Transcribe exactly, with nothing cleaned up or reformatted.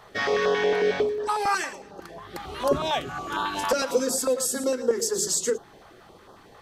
All right. It's time for this song, Cement Mix. It's a strip.